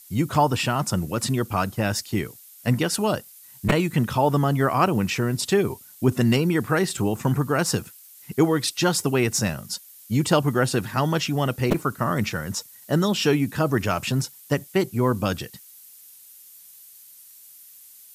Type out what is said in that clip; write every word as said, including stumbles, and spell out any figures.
You call the shots on what's in your podcast queue. And guess what? Now you can call them on your auto insurance too with the Name Your Price tool from Progressive. It works just the way it sounds. You tell Progressive how much you want to pay for car insurance, and they'll show you coverage options that fit your budget.